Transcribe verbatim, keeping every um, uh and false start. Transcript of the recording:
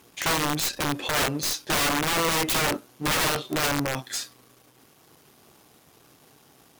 streams and ponds. There are no major water landmarks.